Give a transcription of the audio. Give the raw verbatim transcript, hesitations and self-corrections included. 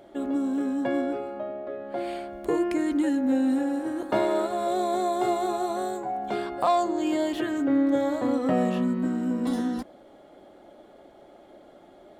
Bugünümü al, al yarınlarımı.